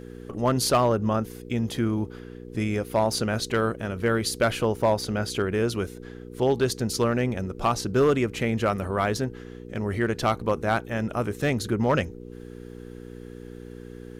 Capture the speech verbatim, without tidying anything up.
One solid month into the fall semester, and a very special fall semester it is, with full distance learning and the possibility of change on the horizon. And we're here to talk about that and other things. Good morning.